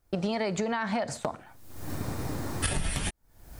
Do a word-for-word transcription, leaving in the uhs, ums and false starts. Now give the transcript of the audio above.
din regiunea Kherson.